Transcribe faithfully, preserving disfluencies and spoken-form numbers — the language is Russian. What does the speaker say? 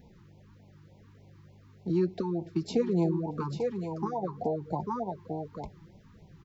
ютуб вечерний ургант, Клава Кока, Клава Кока.